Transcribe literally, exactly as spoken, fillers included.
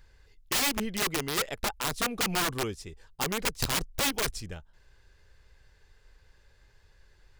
এই ভিডিও গেমে একটা আচমকা মোড় রয়েছে! আমি এটা ছাড়তেই পারছি না!